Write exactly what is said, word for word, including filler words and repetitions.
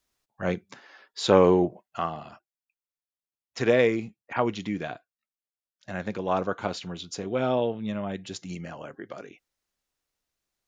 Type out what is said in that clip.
right? So uh, today, how would you do that? And I think a lot of our customers would say, well, you know, I just email everybody.